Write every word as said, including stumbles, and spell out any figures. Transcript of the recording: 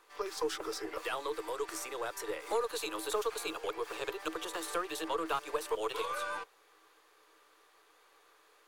Play Social Casino. Download the Moto Casino app today. Moto Casino is a social casino. Void where prohibited. No purchase necessary. Visit moto dot U S for more details.